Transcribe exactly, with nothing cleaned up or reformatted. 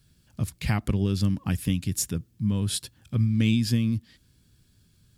of capitalism. I think it's the most amazing